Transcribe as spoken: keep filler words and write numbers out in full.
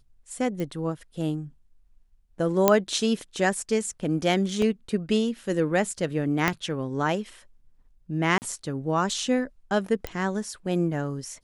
said the Dwarf King. "The Lord Chief Justice condemns you to be, for the rest of your natural life, Master Washer of the palace windows."